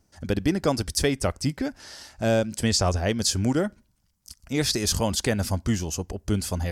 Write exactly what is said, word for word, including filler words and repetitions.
En bij de binnenkant heb je twee tactieken. Uh, tenminste had hij met zijn moeder. Eerste is gewoon scannen van puzzels op, op punt van